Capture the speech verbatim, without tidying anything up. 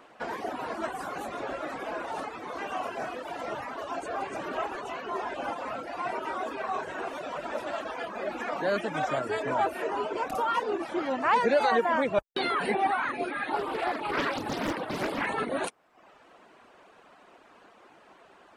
这是比赛的是吧？应该抓进去，哪有这样的？不配合。